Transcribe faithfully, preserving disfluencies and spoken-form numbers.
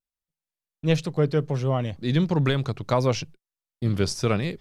нещо, което е пожелание. Един проблем, като казваш инвестиране,